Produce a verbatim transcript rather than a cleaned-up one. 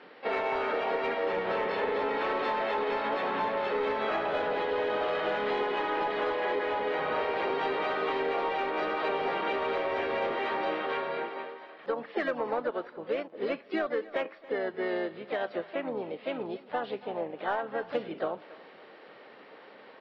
Donc c'est le moment de retrouver lecture de textes de littérature féminine et féministe par Jacqueline Grave, présidente.